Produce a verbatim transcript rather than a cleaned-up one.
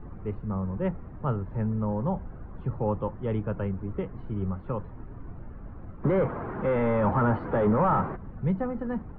てしまうので、まず洗脳の手法とやり方について知りましょうと。で、えー、お話したいのは、めちゃめちゃね、